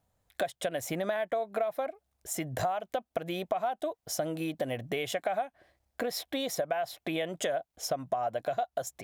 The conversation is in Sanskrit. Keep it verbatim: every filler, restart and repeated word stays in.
कश्चन सिनेमाटोग्राफर् सिद्धार्थप्रदीपः तु सङ्गीतनिर्देशकः, क्रिस्टी सेबास्टियन् च सम्पादकः अस्ति।